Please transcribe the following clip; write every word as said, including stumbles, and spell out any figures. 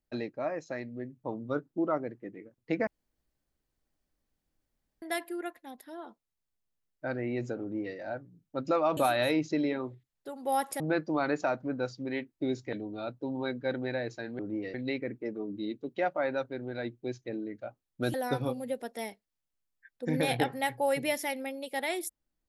वाले का assignment homework पूरा करके देगा, ठीक है। गंदा क्यों रखना था? अरे ये जरूरी है यार, मतलब अब आया ही इसीलिए हूँ। तुम बहुत चल... मैं तुम्हारे साथ में दस मिनट क्विज खेलूंगा, तुम अगर मेरा असाइनमेंट जरूरी है नहीं करके दोगी तो क्या फायदा फिर मेरा क्विज खेलने का। मैं चला तो मुझे पता है तुमने अपना कोई भी असाइनमेंट नहीं करा है,